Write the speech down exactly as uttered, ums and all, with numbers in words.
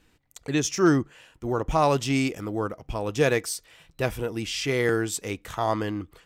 It is true, the word apology and the word apologetics definitely shares a common